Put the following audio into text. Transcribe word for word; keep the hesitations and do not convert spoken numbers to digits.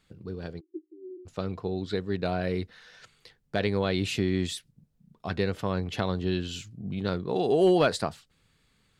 We were having phone calls every day, batting away issues, identifying challenges, you know, all, all that stuff.